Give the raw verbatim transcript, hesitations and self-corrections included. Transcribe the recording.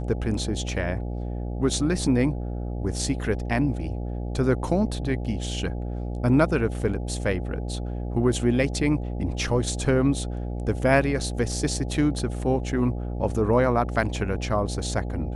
the prince's chair, was listening, with secret envy, to the Comte de Guiche, another of Philip's favourites, who was relating, in choice terms, the various vicissitudes of fortune of the royal adventurer Charles the Second.